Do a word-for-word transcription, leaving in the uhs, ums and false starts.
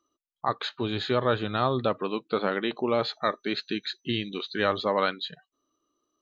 Exposició Regional de Productes Agrícoles, Artístics i Industrials de València.